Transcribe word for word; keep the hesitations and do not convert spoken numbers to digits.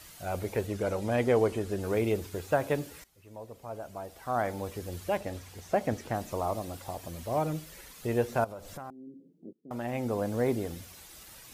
uh, because you've got omega, which is in radians per second. If you multiply that by time, which is in seconds, the seconds cancel out on the top and the bottom. So you just have a sine, some angle in radians.